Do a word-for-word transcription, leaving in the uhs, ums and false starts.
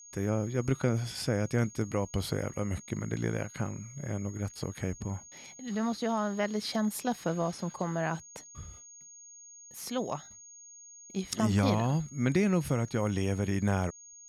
lite. Jag, jag brukar säga att jag inte är bra på så jävla mycket, men det lilla jag kan är jag nog rätt så okej på. Du måste ju ha en väldigt känsla för vad som kommer att slå i framtiden. Ja, men det är nog för att jag lever i när